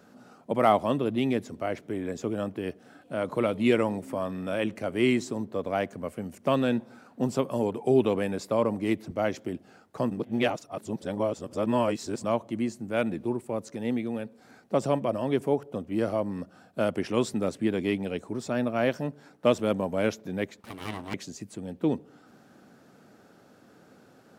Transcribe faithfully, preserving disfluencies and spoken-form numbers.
aber auch andere Dinge, zum Beispiel eine sogenannte äh, Kolladierung von L K Ws unter drei Komma fünf Tonnen und so, oder, oder wenn es darum geht, zum Beispiel konnten Gas Neues nachgewiesen werden, die Durchfahrtsgenehmigungen. Das haben wir angefochten und wir haben äh, beschlossen, dass wir dagegen Rekurs einreichen. Das werden wir aber erst in den nächsten, in den nächsten Sitzungen tun.